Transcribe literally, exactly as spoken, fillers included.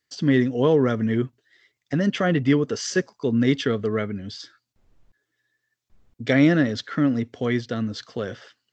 estimating oil revenue, and then trying to deal with the cyclical nature of the revenues. Guyana is currently poised on this cliff.